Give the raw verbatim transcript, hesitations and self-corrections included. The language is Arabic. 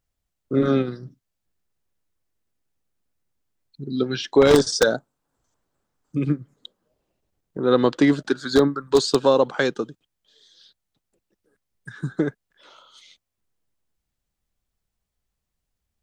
امم اللي مش كويسة. اللي لما بتيجي في التلفزيون بنبص في أقرب حيطة دي.